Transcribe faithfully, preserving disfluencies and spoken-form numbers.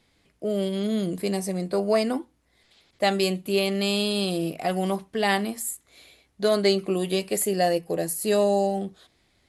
un financiamiento bueno. También tiene algunos planes donde incluye que si la decoración